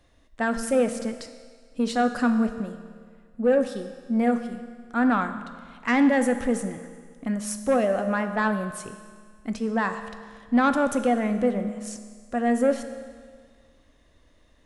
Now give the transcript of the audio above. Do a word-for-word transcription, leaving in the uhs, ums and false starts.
Thou sayest it, he shall come with me, will he, nill he, unarmed, and as a prisoner, and the spoil of my valiancy. And he laughed, not altogether in bitterness, but as if